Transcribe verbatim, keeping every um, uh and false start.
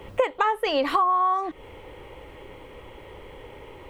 เกล็ดปลาสีทอง